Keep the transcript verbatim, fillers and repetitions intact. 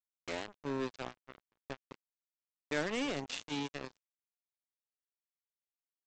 who is on her journey, and she has